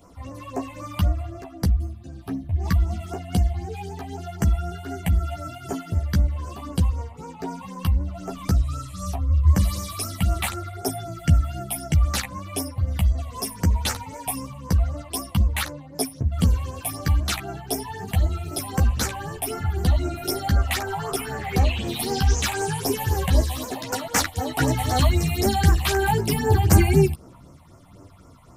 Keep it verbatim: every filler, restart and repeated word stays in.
أي حاجة دي